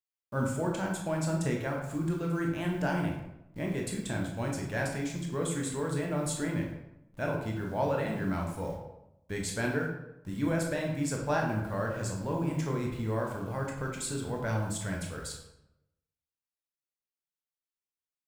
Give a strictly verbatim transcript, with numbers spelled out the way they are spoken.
Earn four times points on takeout, food delivery, and dining. And get two times points at gas stations, grocery stores, and on streaming. That'll keep your wallet and your mouth full. Big spender? The U S Bank Visa Platinum Card has a low intro A P R for large purchases or balance transfers.